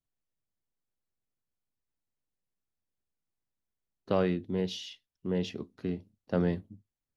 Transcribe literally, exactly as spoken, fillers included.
طيب ماشي ماشي، اوكي تمام.